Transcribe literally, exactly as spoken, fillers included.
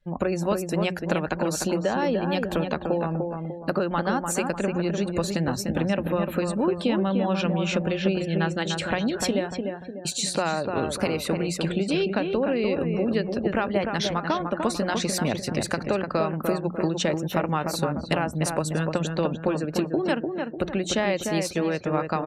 производство некоторого такого следа или некоторого такого, такой эманации, которая будет жить после нас. Например, в Фейсбуке мы можем еще при жизни назначить хранителя из числа, скорее всего, близких людей, который будет управлять нашим аккаунтом после нашей смерти. То есть как только Facebook получает информацию разными способами о том, что пользователь умер, подключается, если у этого аккаунта